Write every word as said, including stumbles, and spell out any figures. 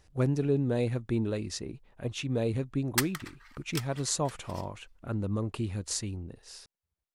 Gwendolyn may have been lazy, and she may have been greedy, but she had a soft heart, and the monkey had seen this.